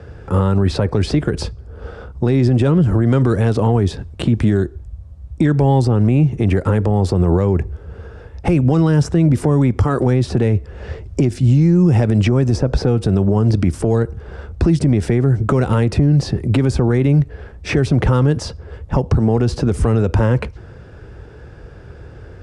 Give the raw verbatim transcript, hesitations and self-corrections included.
on Recycler Secrets. Ladies and gentlemen, remember, as always, keep your earballs on me and your eyeballs on the road. Hey, one last thing before we part ways today. If you have enjoyed this episode and the ones before it, please do me a favor. Go to iTunes, give us a rating, share some comments, help promote us to the front of the pack.